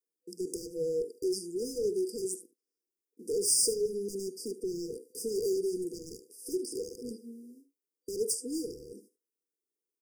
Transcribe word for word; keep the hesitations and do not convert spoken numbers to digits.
the devil is real because there's so many people creating that figure. Mm-hmm. But it's real.